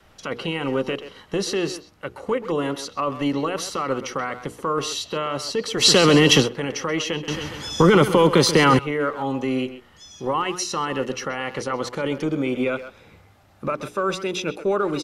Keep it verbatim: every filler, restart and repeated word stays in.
I can with it. This is a quick glimpse of the left side of the track, the first uh, six or seven inches of penetration. We're going to focus down here on the right side of the track as I was cutting through the media. About the first inch and a quarter, we